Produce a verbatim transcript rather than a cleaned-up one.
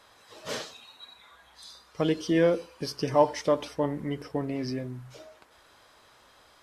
Palikir ist die Hauptstadt von Mikronesien.